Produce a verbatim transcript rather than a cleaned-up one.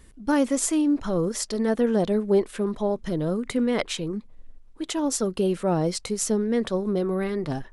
By the same post, another letter went from Paul Pinot to Matching, which also gave rise to some mental memoranda.